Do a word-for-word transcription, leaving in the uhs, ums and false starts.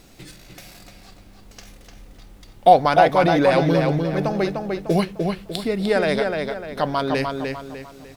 ออกมาได้ก็ดีแล้วมึงไม่ต้องไปต้องไปโอ๊ยโอ๊ยเครียดเหี้ยอะไรกันกับมันเลย